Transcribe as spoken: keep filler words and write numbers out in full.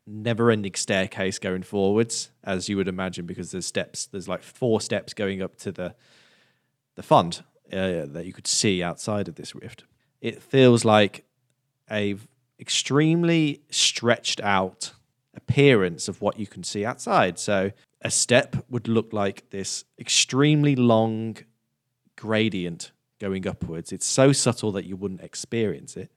never-ending staircase going forwards, as you would imagine, because there's steps. There's like four steps going up to the the fund uh, that you could see outside of this rift. It feels like a extremely stretched out appearance of what you can see outside. So a step would look like this extremely long gradient going upwards. It's so subtle that you wouldn't experience it.